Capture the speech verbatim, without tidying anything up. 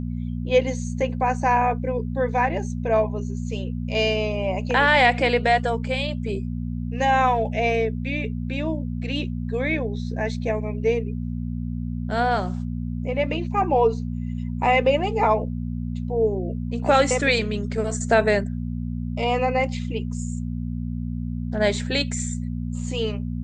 E eles têm que passar por, por várias provas, assim. É aquele... Ah, é aquele Battle Camp? Não, é Bill Grylls, acho que é o nome dele. Ah. Ele é bem famoso. Aí é bem legal. Tipo. Em qual streaming que você tá vendo? É na Netflix. Na Netflix? Sim.